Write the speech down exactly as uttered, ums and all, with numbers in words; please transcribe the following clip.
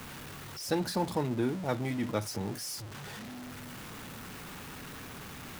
cinq cent trente-deux avenue du Brassens